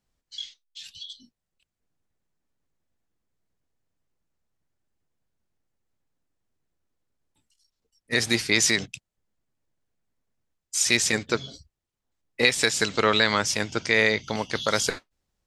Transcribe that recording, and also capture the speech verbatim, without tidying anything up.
Es difícil. Sí, siento, ese es el problema. Siento que como que para ser